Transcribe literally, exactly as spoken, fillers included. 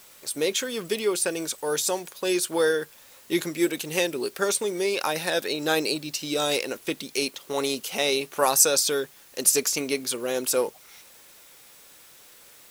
So make sure your video settings are someplace where your computer can handle it. Personally, me, I have a nine eighty Ti and a fifty-eight twenty K processor and sixteen gigs of RAM, so